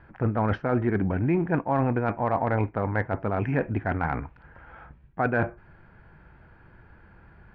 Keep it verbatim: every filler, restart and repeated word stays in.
tentang nostalgia dibandingkan orang dengan orang-orang yang mereka telah lihat di Kanaan. Pada